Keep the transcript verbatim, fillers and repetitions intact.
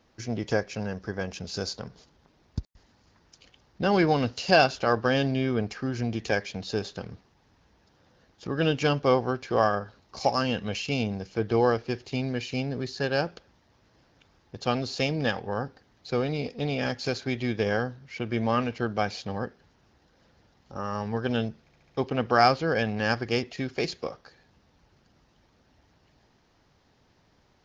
detection and prevention system. Now we want to test our brand new intrusion detection system. So we're going to jump over to our client machine, the Fedora fifteen machine that we set up. It's on the same network, so any, any access we do there should be monitored by Snort. Um, we're going to open a browser and navigate to Facebook.